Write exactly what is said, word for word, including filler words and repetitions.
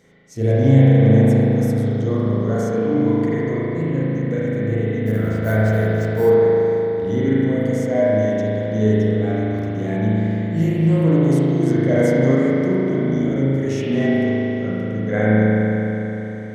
Se la mia permanenza in questo soggiorno durasse a lungo, credo ella debba ritenere libera la Francia e disporre i libri può incassarli e gettar via i giornali quotidiani. Le rinnovo le mie scuse, cara signora, e tutto il mio rincrescimento, tanto più grande